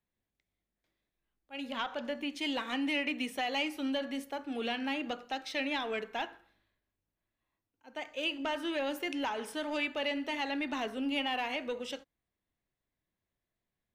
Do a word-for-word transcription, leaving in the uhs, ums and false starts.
पण ह्या पद्धतीची लहान धिरडी दिसायलाही सुंदर दिसतात, मुलांनाही बघता क्षणी आवडतात। आता एक बाजू व्यवस्थित लालसर होईपर्यंत ह्याला मी भाजून घेणार आहे। बघू शकता